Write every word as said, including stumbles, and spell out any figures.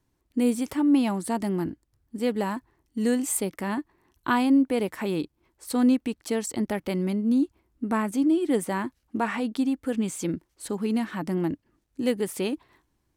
नैजिथाम मेआव जादोंमोन, जेब्ला लुल सेकआ आयेन बेरेखायै स'नी पिक्चार्स एन्टारटेनमेन्टनि बाजिनै रोजा बाहायगिरिफोरनिसिम सौहैनो हादोंमोन, लोगोसे